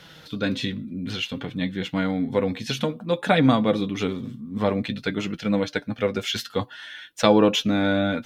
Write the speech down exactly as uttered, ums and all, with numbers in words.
Studenci zresztą pewnie, jak wiesz, mają warunki. Zresztą no, kraj ma bardzo duże warunki do tego, żeby trenować tak naprawdę wszystko. Całoroczne,